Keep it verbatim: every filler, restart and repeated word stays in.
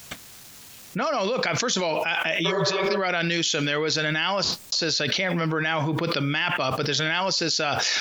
No, no, look, first of all, I, you're exactly right on Newsom. There was an analysis, I can't remember now who put the map up, but there's an analysis uh,